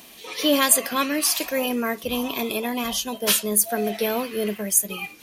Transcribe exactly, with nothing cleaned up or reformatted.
He has a commerce degree in marketing and international business from McGill University.